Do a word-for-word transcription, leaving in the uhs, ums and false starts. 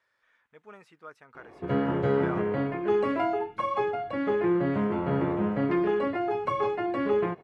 Ne pune în situația în care se